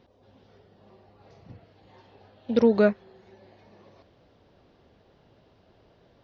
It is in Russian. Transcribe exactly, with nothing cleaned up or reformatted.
друга